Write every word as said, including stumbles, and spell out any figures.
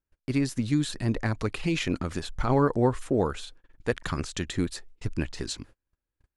It is the use and application of this power or force that constitutes hypnotism.